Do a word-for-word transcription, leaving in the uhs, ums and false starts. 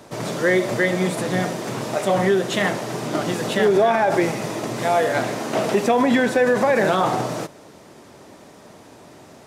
It's great, great news to him. I told him you're the champ. You know, he's a champ. He was all happy. Hell yeah. He told me you're his favorite fighter. No.